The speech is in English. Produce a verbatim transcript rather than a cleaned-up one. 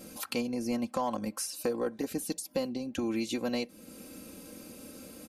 Keynesian economics favored deficit spending to rejuvenate